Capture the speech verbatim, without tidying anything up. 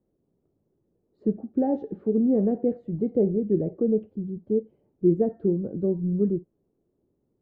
Ce couplage fournit un aperçu détaillé de la connectivité des atomes dans une molécule.